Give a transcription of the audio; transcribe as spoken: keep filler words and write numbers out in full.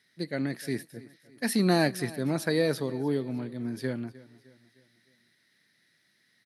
África no existe. Casi nada existe, más allá de su orgullo como el que mencionas.